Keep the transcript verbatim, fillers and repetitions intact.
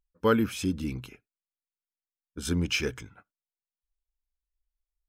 Пропали все деньги. Замечательно.